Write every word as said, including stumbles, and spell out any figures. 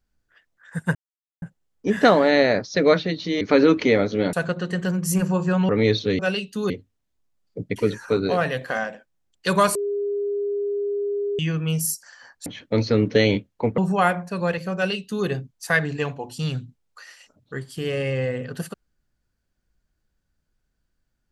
Então, é, você gosta de fazer o quê, mais ou menos? Só que eu tô tentando desenvolver um novo Pra mim, isso aí. da leitura. Não tem coisa pra fazer. Olha, cara, eu gosto de filmes. Quando você não tem. compra- Novo hábito agora que é o da leitura, sabe? Ler um pouquinho, porque eu tô ficando